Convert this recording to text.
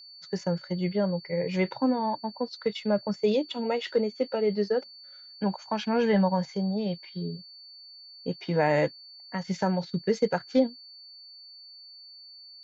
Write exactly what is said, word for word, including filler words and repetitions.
pense que ça me ferait du bien. Donc, heu, je vais prendre en en compte ce que tu m'as conseillé. Chiang Mai, je connaissais pas les deux autres. Donc franchement, je vais me renseigner et puis et puis, bah, incessamment sous peu, c'est parti, hein.